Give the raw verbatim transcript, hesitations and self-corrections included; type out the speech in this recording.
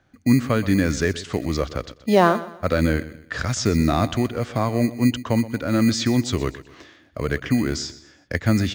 Unfall, den er selbst verursacht hat. Ja. Hat eine krasse Nahtoderfahrung und kommt mit einer Mission zurück. Aber der Clou ist, er kann sich